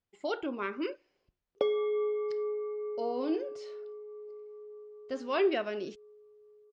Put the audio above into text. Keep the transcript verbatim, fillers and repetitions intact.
Foto machen. Und das wollen wir aber nicht.